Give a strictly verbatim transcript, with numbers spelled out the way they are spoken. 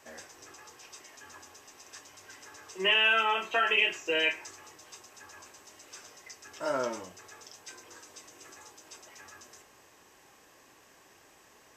No, I'm starting to get sick. Oh.